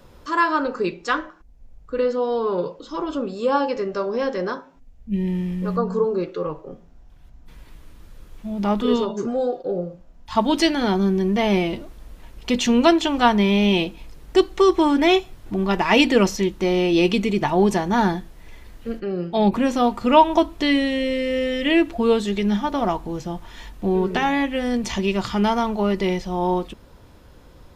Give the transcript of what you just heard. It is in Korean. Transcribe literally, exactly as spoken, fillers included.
살아가는 그 입장? 그래서 서로 좀 이해하게 된다고 해야 되나? 약간 음, 그런 게 있더라고. 어, 그래서 나도 부모, 어, 가보지는 않았는데, 이렇게 중간중간에 끝부분에 뭔가 나이 들었을 때 얘기들이 나오잖아. 응, 응, 어, 그래서 그런 것들을 보여주기는 하더라고. 그래서 뭐 응, 딸은 자기가 가난한 거에 대해서